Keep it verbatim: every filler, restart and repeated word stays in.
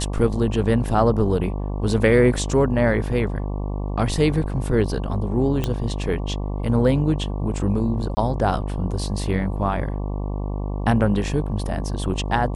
privilege of infallibility was a very extraordinary favor. Our Savior confers it on the rulers of his church in a language which removes all doubt from the sincere inquirer, and under circumstances which add